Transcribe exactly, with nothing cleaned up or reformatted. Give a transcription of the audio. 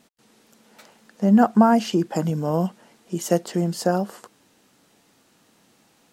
"They're not my sheep any more," he said to himself.